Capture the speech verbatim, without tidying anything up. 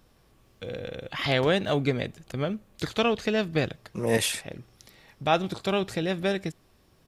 آه، حيوان او جماد، تمام؟ تختارها وتخليها في بالك. ماشي. حلو. بعد ما تختارها وتخليها في بالك